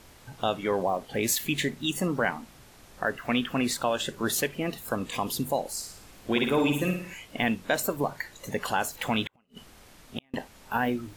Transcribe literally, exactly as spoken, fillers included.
of Your Wild Place featured Ethan Brown, our twenty twenty scholarship recipient from Thompson Falls. Way to go, Ethan, and best of luck to the class of twenty twenty. And I